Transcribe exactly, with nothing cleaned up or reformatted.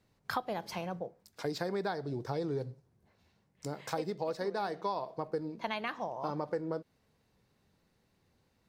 เข้าไปรับใช้ระบบใครใช้ไม่ได้ไปอยู่ท้ายเรือนนะใครที่พอใช้ได้ก็มาเป็นทนายหน้าหอมาเป็น